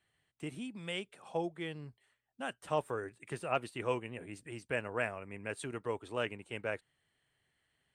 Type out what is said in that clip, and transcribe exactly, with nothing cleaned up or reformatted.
Did he make Hogan not tougher? Because obviously Hogan, you know, he's he's been around. I mean, Matsuda broke his leg and he came back